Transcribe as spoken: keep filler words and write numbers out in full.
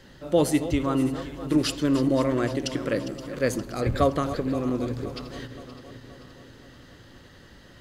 pozitivan, društveno, moralno, etički predznak, ali kao takav moramo da ga proučimo.